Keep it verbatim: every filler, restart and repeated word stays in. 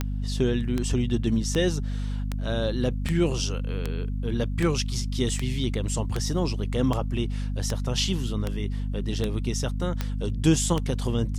celui, celui de deux mille seize. Euh, la purge, euh, la purge qui, qui a suivi est quand même sans précédent. Je voudrais quand même rappeler euh, certains chiffres, vous en avez euh, déjà évoqué certains. Euh, deux cent quatre-vingt-dix